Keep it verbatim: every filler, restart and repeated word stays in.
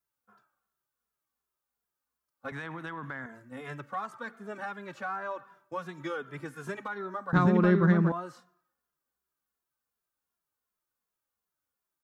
Like they were, they were barren. They, and the prospect of them having a child wasn't good, because does anybody remember how old Abraham was?